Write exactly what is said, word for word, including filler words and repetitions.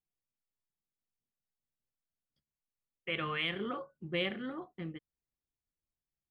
Pero verlo, verlo en vez.